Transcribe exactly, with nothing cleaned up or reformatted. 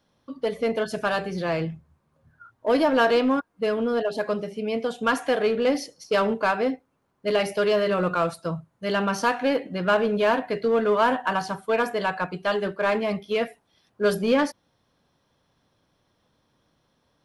del Centro Sefarat Israel. Hoy hablaremos de uno de los acontecimientos más terribles, si aún cabe, de la historia del Holocausto, de la masacre de Babin Yar que tuvo lugar a las afueras de la capital de Ucrania, en Kiev, los días